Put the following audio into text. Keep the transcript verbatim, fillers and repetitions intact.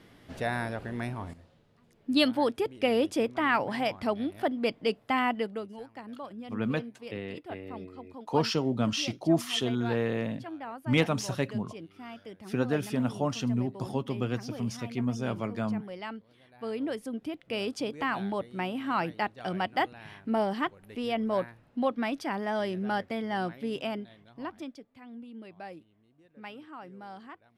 tra cho cái máy hỏi này. Nhiệm vụ thiết kế chế tạo hệ thống phân biệt địch ta được đội ngũ cán bộ nhân viên Viện Kỹ thuật Phòng không không כושר הוא גם שיקוף של מי אתה משחק מולו. פילדלפיה נכון שהם נראו פחות או ברצף המשחקים הזה, אבל גם với nội dung thiết kế chế tạo một máy hỏi đặt ở mặt đất M H V N một, một máy trả lời M T L V N lắp trên trực thăng Mi mười bảy, máy hỏi M H